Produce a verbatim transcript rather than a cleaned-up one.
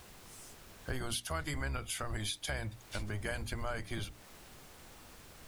He was twenty minutes from his tent and began to make his